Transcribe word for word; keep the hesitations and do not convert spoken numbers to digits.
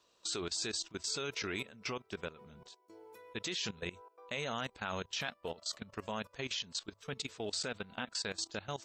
also assist with surgery and drug development. Additionally, A I-powered chatbots can provide patients with twenty-four seven access to health